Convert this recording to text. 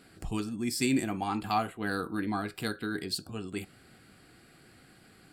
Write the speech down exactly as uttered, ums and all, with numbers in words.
supposedly seen in a montage where Rooney Mara's character is supposedly